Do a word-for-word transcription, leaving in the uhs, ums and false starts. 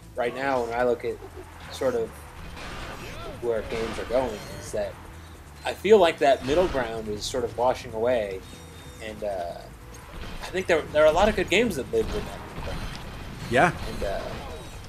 right now, when I look at sort of where games are going, is that I feel like that middle ground is sort of washing away, and uh, I think there there are a lot of good games that live with that middle ground. Yeah. And uh,